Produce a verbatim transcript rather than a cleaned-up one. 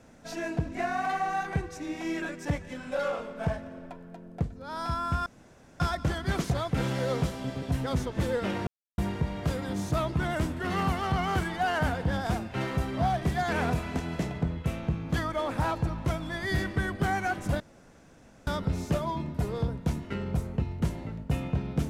Shouldn't guarantee to take your love back. I, I give you something good. Got some here. Give you something good. Yeah, yeah. Oh, yeah. You don't have to believe me when I tell you love is so good.